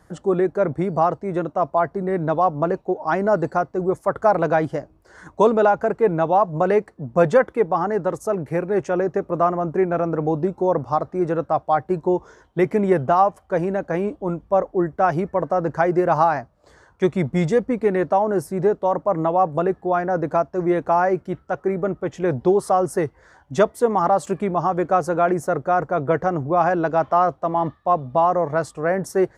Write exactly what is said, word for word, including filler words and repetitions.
को लेकर भी भारतीय जनता पार्टी ने नवाब मलिक को आईना दिखाते हुए फटकार लगाई है। कुल मिलाकर के नवाब मलिक बजट के बहाने दरअसल घेरने चले थे प्रधानमंत्री नरेंद्र मोदी को और भारतीय जनता पार्टी को, लेकिन ये दाव कहीं ना कहीं उन पर उल्टा ही पड़ता दिखाई दे रहा है, क्योंकि बीजेपी के नेताओं ने सीधे तौर पर नवाब मलिक को आईना दिखाते हुए कहा है कि तकरीबन पिछले दो साल से जब से महाराष्ट्र की महाविकास अघाड़ी सरकार का गठन हुआ है, लगातार तमाम पब, बार और रेस्टोरेंट से